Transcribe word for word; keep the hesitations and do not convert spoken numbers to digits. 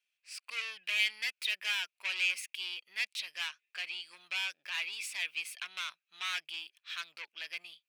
School van ꯅꯠꯇ꯭ꯔꯒ ꯀꯣꯂꯦꯖꯀꯤ ꯅꯠꯇ꯭ꯔꯒ ꯀꯔꯤꯒꯨꯝꯕ ꯒꯥꯔꯤ ꯁꯔꯚꯤꯁ ꯑꯃ ꯃꯥꯒꯤ ꯍꯥꯡꯗꯣꯛꯂꯒꯅꯤ꯫